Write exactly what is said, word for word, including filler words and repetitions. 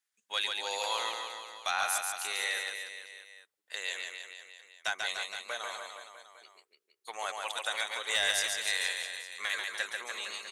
voleibol, básquet, eh, también, bueno, como deporte también podría decir que me gusta el running,